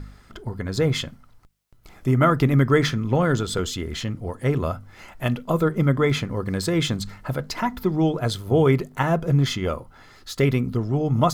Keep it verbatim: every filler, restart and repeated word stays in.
organization. The American Immigration Lawyers Association, or A L A, and other immigration organizations have attacked the rule as void ab initio, stating the rule must